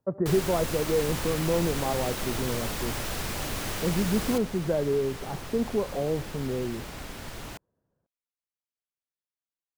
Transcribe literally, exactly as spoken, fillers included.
Up to his life that day, and for a moment my life was interrupted. As ridiculous as that is, I think we're all familiar